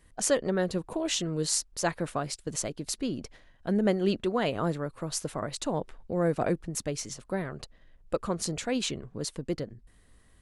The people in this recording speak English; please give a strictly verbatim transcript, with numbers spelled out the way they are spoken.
A certain amount of caution was sacrificed for the sake of speed, and the men leaped away either across the forest top or over open spaces of ground, but concentration was forbidden.